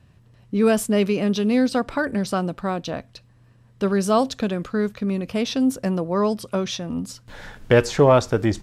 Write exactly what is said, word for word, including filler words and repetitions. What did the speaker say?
U S Navy engineers are partners on the project. The result could improve communications in the world's oceans. Bets show us that these